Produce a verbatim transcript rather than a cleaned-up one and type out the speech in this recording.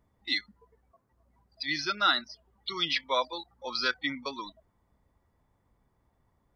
If it is the ninth two inch bubble of the pink balloon.